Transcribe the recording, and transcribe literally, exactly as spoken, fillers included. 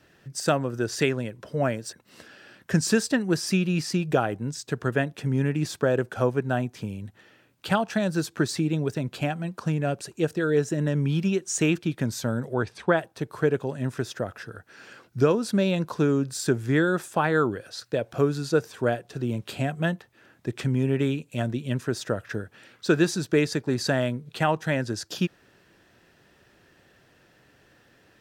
some of the salient points. Consistent with C D C guidance to prevent community spread of COVID nineteen, Caltrans is proceeding with encampment cleanups if there is an immediate safety concern or threat to critical infrastructure. Those may include severe fire risk that poses a threat to the encampment, the community, and the infrastructure. So this is basically saying Caltrans is keeping